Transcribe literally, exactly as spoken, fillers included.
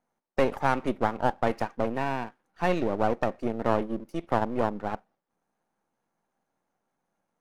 เตะความผิดหวังออกไปจากใบหน้าให้เหลือไว้แต่เพียงรอยยิ้มที่พร้อมยอมรับ